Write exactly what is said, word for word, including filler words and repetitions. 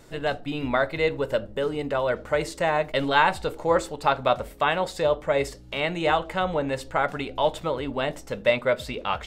ended up being marketed with a billion dollar price tag. And last, of course, we'll talk about the final sale price and the outcome when this property ultimately went to bankruptcy auction.